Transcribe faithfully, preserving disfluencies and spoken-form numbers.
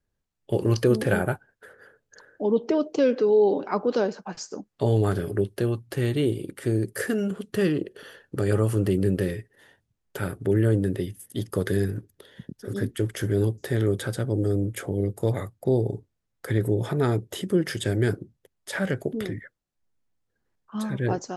어, 롯데호텔 오, 알아? 어, 롯데호텔도 아고다에서 봤어. 어, 맞아요. 롯데호텔이 그 큰 호텔 막 여러 군데 있는데 다 몰려 있는 데 있, 있거든. 그래서 응. 그쪽 주변 호텔로 찾아보면 좋을 것 같고, 그리고 하나 팁을 주자면 차를 꼭 빌려. 응. 아, 차를, 맞아.